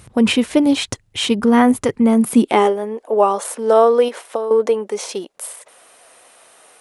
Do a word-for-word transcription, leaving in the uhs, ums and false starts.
When she finished, she glanced at Nancy Ellen while slowly folding the sheets.